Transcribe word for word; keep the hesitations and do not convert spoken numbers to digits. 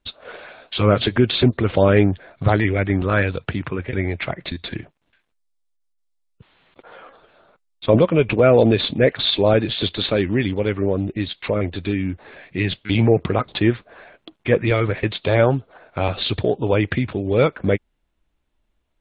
So that's a good simplifying, value-adding layer that people are getting attracted to. So I'm not going to dwell on this next slide. It's just to say really what everyone is trying to do is be more productive, get the overheads down, uh, support the way people work, make